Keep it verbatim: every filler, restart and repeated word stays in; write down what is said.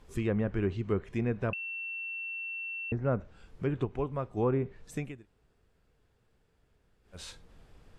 φύγει για μια περιοχή που εκτείνεται από το Island μέχρι το Port Macquarie στην κεντρική.